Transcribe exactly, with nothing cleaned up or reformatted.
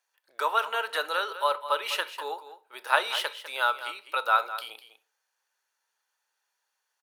Governor general और परिषद को विधायी शक्तियां भी प्रदान की।